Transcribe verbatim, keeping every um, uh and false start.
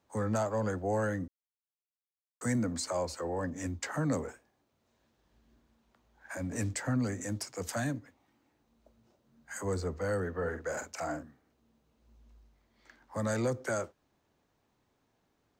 who are not only warring between themselves, they're warring internally, and internally into the family. It was a very, very bad time. When I looked at